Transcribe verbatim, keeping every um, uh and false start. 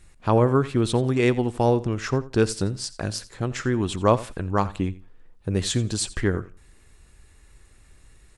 However, he was only able to follow them a short distance as the country was rough and rocky, and they soon disappeared.